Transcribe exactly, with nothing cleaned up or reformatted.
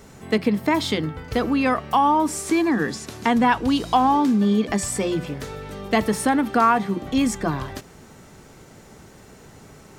The confession that we are all sinners and that we all need a Savior, that the Son of God, who is God,